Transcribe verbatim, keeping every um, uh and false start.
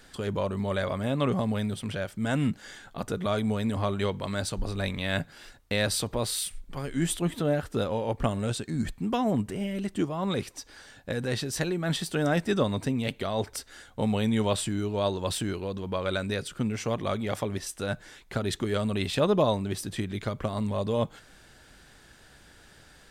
tror jeg bare du må leve med når du har Mourinho som sjef. Men at et lag Mourinho har jobbet med såpass lenge er såpass bare ustrukturerte og, og planløse uten ballen, det er litt uvanligt. Det er ikke, selv i Manchester United da, når ting gikk galt, og Mourinho var sur, og alle var sure, og det var bare elendighet, så kunne du se at laget i hvert fall visste hva de skulle gjøre når de ikke hadde ballen. De visste tydelig hva planen var da.